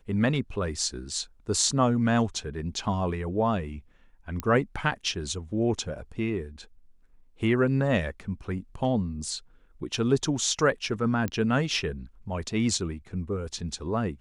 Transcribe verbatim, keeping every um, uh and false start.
In many places, the snow melted entirely away, and great patches of water appeared. Here and there complete ponds, which a little stretch of imagination might easily convert into lakes.